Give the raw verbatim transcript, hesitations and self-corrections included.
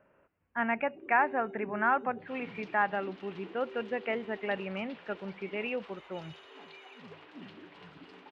En aquest cas, el tribunal pot sol·licitar de l'opositor tots aquells aclariments que consideri oportuns.